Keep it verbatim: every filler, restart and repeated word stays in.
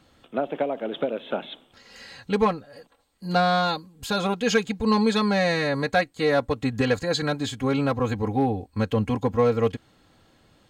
Να είστε καλά, καλησπέρα σε εσάς. Λοιπόν, να σας ρωτήσω εκεί που νομίζαμε μετά και από την τελευταία συνάντηση του Έλληνα Πρωθυπουργού με τον Τούρκο Πρόεδρο